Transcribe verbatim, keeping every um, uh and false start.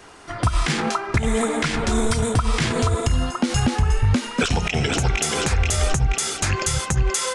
Smoking, smoking.